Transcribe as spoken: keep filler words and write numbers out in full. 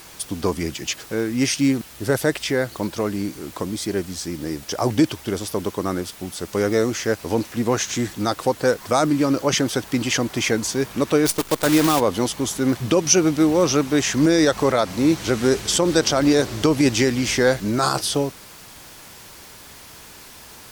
dowiedzieć. Jeśli w efekcie kontroli komisji rewizyjnej czy audytu, który został dokonany w spółce, pojawiają się wątpliwości na kwotę dwa miliony osiemset pięćdziesiąt tysięcy, no to jest to kwota niemała. W związku z tym dobrze by było, żebyśmy jako radni, żeby sądeczanie dowiedzieli się, na co